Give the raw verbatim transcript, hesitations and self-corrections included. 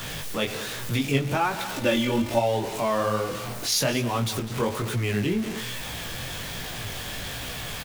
Like the impact that you and Paul are setting onto the broker community